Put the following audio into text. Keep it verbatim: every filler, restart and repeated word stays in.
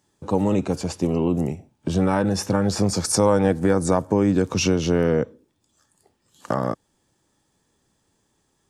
Komunikácia s tými ľuďmi. Že na jednej strane som sa chcela nejak viac zapojiť, akože, že... A